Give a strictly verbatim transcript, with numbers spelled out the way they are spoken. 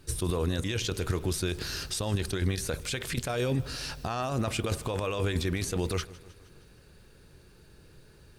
Cudownie. Jeszcze te krokusy są w niektórych miejscach przekwitają, a na przykład w Kowalowej, gdzie miejsce było troszkę